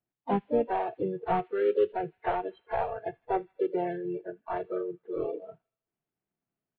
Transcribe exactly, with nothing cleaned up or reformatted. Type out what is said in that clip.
After that, it was operated by Scottish Power, a subsidiary of Iberdrola.